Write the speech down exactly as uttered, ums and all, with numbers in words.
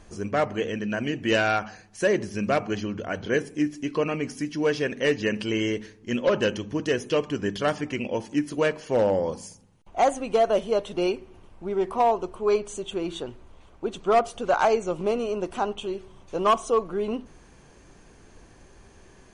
Zimbabwe and Namibia said Zimbabwe should address its economic situation urgently in order to put a stop to the trafficking of its workforce. As we gather here today, we recall the Kuwait situation, which brought to the eyes of many in the country the not-so-green